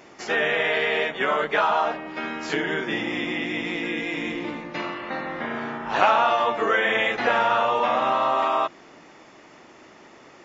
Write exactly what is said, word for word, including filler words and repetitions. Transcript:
Savior God, to thee, how great thou art.